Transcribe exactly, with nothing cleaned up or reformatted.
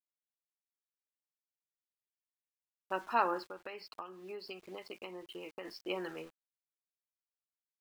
Her powers were based on using kinetic energy against the enemy.